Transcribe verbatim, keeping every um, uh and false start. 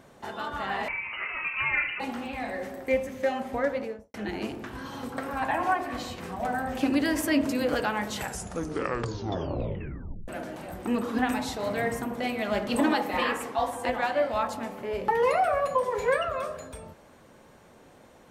About that. My hair. They have to film four videos tonight. Oh god, I don't want to take a shower. Can't we just like do it like on our chest? Like this. I'm gonna put it on my shoulder or something, or like even on my face. I'd rather watch my face.